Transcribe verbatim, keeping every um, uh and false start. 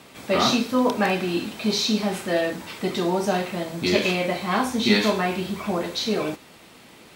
But right. she thought maybe, because she has the, the doors open yes. to air the house, and she yes. thought maybe he caught a chill.